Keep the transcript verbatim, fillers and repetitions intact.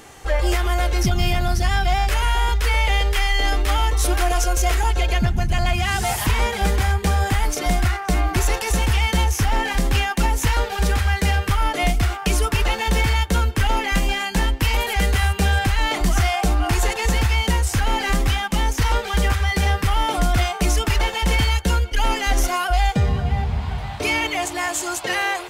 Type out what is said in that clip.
Y llama la atención, ella lo sabe. Ya tiene el amor, su corazón cerró, que ya no encuentra la llave. Quiere enamorarse, dice que se queda sola, que ha pasado mucho mal de amores y su vida nadie la controla. Ya no quiere enamorarse, dice que se queda sola, que ha pasado mucho mal de amores y su vida nadie la controla. Sabe quién es la sustancia.